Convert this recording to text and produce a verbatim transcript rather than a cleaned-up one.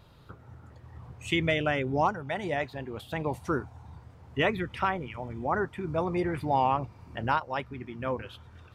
She may lay one or many eggs into a single fruit. The eggs are tiny, only one or two millimeters long, and not likely to be noticed.